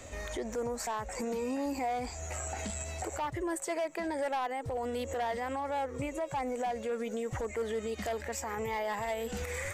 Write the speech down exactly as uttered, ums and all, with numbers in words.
जो दोनों साथ में ही है। तो काफ़ी मस्ती करके नज़र आ रहे हैं पवनदीप राजन और अभिनेता कांजीलाल, जो भी न्यू फोटो जो निकल कर सामने आया है।